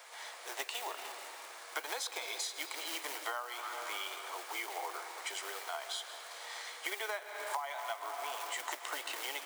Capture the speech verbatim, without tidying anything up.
the keyword. But in this case, you can even vary the wheel order, which is really nice. You can do that via a number of means. You could pre-communicate